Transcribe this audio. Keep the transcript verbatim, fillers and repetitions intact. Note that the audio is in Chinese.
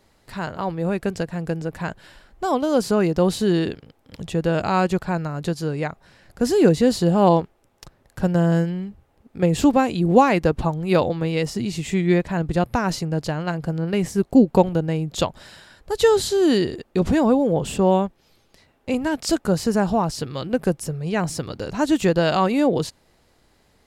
看，然后我们也会跟着看跟着看。那我那个时候也都是觉得啊就看啊就这样。可是有些时候可能美术班以外的朋友，我们也是一起去约看比较大型的展览，可能类似故宫的那一种。那就是有朋友会问我说诶，那这个是在画什么，那个怎么样什么的，他就觉得哦，因为我是